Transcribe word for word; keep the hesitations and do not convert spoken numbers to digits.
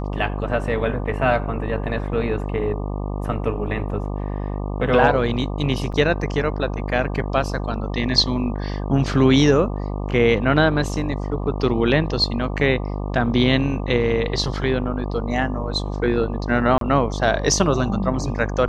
la cosa se vuelve pesada cuando ya tenés fluidos que son turbulentos. Pero... Claro, y ni, y ni siquiera te quiero platicar qué pasa cuando tienes un, un fluido que no nada más tiene flujo turbulento, sino que también eh, es un fluido no newtoniano, es un fluido newtoniano, no, no, o sea, eso nos lo encontramos en reactores